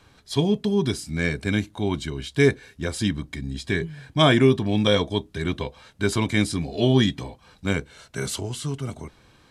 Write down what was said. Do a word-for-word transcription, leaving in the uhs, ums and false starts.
相当ですね手抜き工事をして安い物件にして、うん、まあいろいろと問題が起こっていると。でその件数も多いと、ね、でそうするとねこれ